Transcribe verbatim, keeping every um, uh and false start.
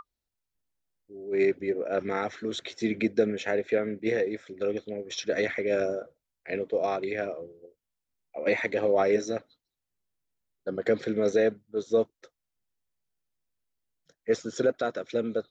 وبيبقى معاه فلوس كتير جدا مش عارف يعمل بيها ايه، في لدرجة ان هو بيشتري اي حاجة عينه تقع عليها، او او اي حاجة هو عايزها. لما كان في المزاد بالظبط. هي السلسلة بتاعت افلام